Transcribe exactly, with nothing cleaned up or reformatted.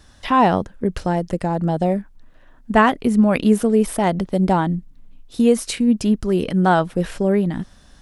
"Child," replied the godmother, "that is more easily said than done. He is too deeply in love with Florina."